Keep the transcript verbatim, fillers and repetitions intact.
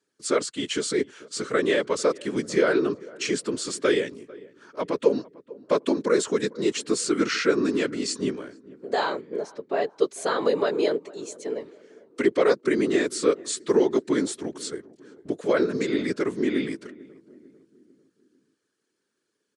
царские часы, сохраняя посадки в идеальном чистом состоянии. А потом, потом происходит нечто совершенно необъяснимое. Да, наступает тот самый момент истины. Препарат применяется строго по инструкции, буквально миллилитр в миллилитр.